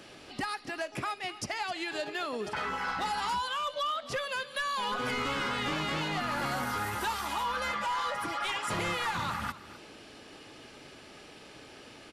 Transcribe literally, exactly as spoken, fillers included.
doctor to come and tell you the news. But all I want you to know is the Holy Ghost is here.